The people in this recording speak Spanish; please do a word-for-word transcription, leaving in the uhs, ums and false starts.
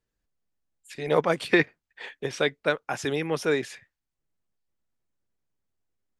Si no, ¿para qué? Exacto, así mismo se dice.